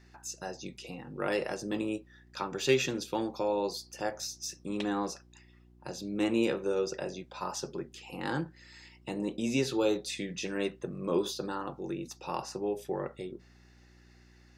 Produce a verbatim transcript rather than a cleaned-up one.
as you can, right? As many conversations, phone calls, texts, emails, as many of those as you possibly can. And the easiest way to generate the most amount of leads possible for a